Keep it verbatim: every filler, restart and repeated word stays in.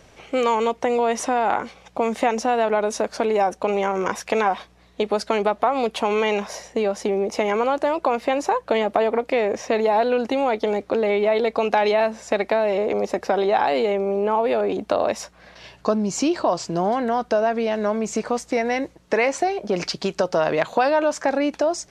No, no tengo esa confianza de hablar de sexualidad con mi mamá más que nada. Y pues con mi papá mucho menos. Digo, si, si a mi mamá no tengo confianza, con mi papá yo creo que sería el último a quien le leería y le contaría acerca de mi sexualidad y de mi novio y todo eso. Con mis hijos, no, no, todavía no. Mis hijos tienen trece y el chiquito todavía juega a los carritos